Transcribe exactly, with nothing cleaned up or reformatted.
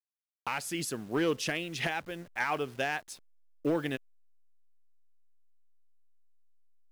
I see some real change happen out of that organization.